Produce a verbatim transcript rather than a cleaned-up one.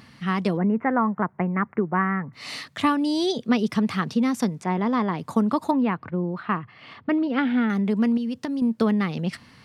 นะคะเดี๋ยววันนี้จะลองกลับไปนับดูบ้างคราวนี้มาอีกคำถามที่น่าสนใจและหลายๆคนก็คงอยากรู้ค่ะมันมีอาหารหรือมันมีวิตามินตัวไหนไหมคะ